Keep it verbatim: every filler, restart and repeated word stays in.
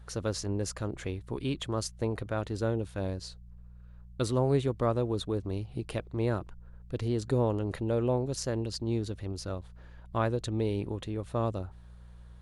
of us in this country, for each must think about his own affairs. As long as your brother was with me, he kept me up, but he is gone and can no longer send us news of himself, either to me or to your father.